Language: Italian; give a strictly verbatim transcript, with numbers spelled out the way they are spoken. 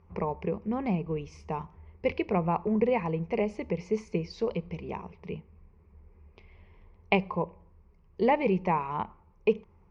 proprio non è egoista, perché prova un reale interesse per se stesso e per gli altri. Ecco, la verità è